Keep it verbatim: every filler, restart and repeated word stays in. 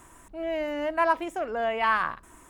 น่ารักที่สุดเลยอ่ะ